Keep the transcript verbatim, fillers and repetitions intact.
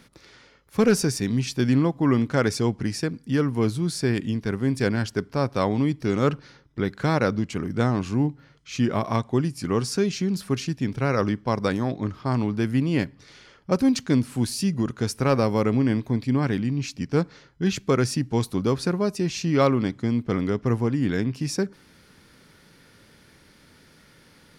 Fără să se miște din locul în care se oprise, el văzuse intervenția neașteptată a unui tânăr, plecarea ducelui d'Anjou și a acoliților săi și în sfârșit intrarea lui Pardagnon în hanul de vinie. Atunci când fu sigur că strada va rămâne în continuare liniștită, își părăsi postul de observație și, alunecând pe lângă prăvăliile închise,